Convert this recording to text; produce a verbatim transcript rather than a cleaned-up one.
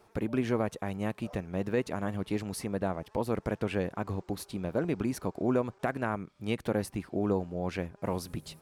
približovať aj nejaký ten medveď a naňho tiež musíme dávať pozor, pretože ak ho pustíme veľmi blízko k úľom, tak nám niektoré z tých úľov môže rozbiť.